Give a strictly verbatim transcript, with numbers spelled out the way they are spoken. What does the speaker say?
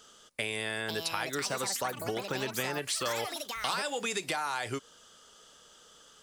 and the Tigers have a slight bullpen advantage, so I will be the guy who